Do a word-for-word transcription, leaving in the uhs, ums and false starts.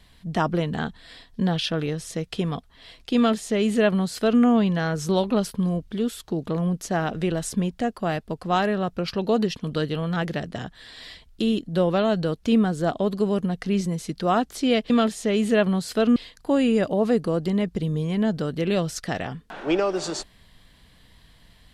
Dublina, našalio se Kimmel. Kimmel se izravno osvrnuo i na zloglasnu pljusku glumca Willa Smitha koja je pokvarila prošlogodišnju dodjelu nagrada i dovela do tima za odgovor na krizne situacije. Kimmel se izravno osvrnuo koji je ove godine primijenjen na dodjeli Oscara.